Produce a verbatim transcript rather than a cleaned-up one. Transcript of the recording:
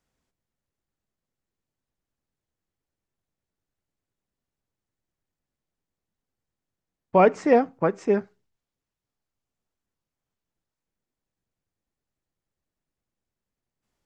Pode ser, pode ser.